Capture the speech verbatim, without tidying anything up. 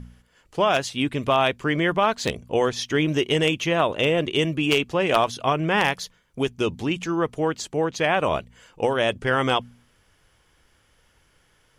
Plus, you can buy Premier Boxing or stream the N H L and N B A playoffs on Max with the Bleacher Report Sports add-on or at Paramount.